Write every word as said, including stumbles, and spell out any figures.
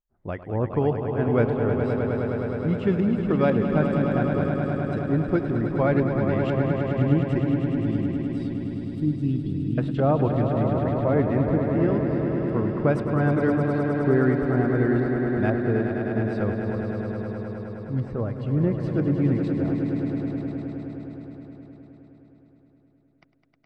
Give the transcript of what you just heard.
Like Oracle and web services, each of these provide a custom template to input the required information unique to each convenience. This job will contain the required input fields for request parameters, query parameters, method, and so forth. We select Unix for the Unix job.